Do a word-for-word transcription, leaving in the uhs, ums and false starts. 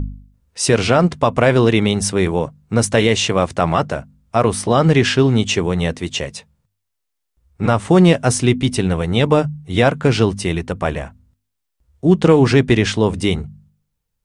Сержант поправил ремень своего, настоящего автомата, а Руслан решил ничего не отвечать. На фоне ослепительного неба ярко желтели тополя. Утро уже перешло в день.